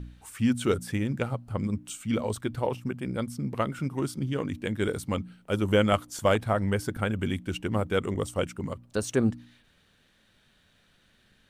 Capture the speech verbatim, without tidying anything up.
viel zu erzählen gehabt, haben uns viel ausgetauscht mit den ganzen Branchengrößen hier und ich denke, da ist man, also wer nach zwei Tagen Messe keine belegte Stimme hat, der hat irgendwas falsch gemacht. Das stimmt.